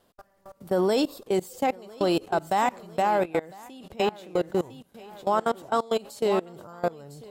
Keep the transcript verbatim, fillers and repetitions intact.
The lake is technically a back barrier sea page lagoon, one of only two in Ireland.